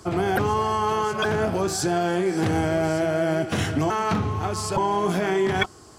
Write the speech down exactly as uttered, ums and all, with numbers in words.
حسین نو اسو ہے